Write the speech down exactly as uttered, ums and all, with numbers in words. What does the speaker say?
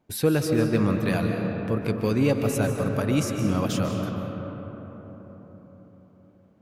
Usó la ciudad de Montreal porque podía pasar por París y Nueva York.